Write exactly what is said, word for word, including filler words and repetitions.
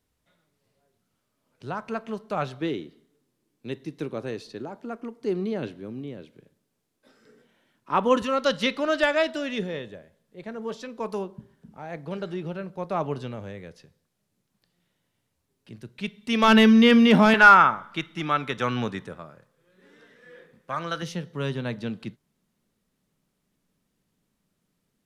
লাখ লাখ লোক তো আসবেই, নেতৃত্বের কথা এসছে, লাখ লাখ লোক তো এমনি আসবে, অমনি আসবে। আবর্জনা তো যে কোনো জায়গায় তৈরি হয়ে যায়। এখানে বসছেন, কত এক ঘন্টা দুই ঘন্টা কত আবর্জনা হয়ে গেছে। কিন্তু কীর্তিমান এমনি এমনি হয় না, কীর্তিমানকে জন্ম দিতে হয়। বাংলাদেশের প্রয়োজন একজন